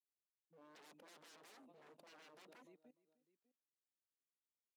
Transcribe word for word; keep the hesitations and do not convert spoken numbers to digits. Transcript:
महात्मा गांधी महात्मा गांधी पे